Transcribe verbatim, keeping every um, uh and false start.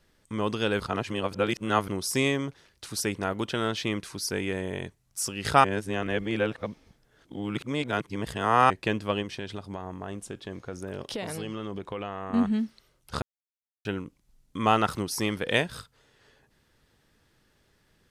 מאוד רלוונטי, חנה שמירה ודלית נבנוסים, דפוסי התנהגות של אנשים, דפוסי uh, צריכה, זה יענה בילל, ולקמי גנתי מחאה, כן דברים שיש לך במיינדסט שהם כזה כן. עוזרים לנו בכל החיים mm-hmm. של מה אנחנו עושים ואיך.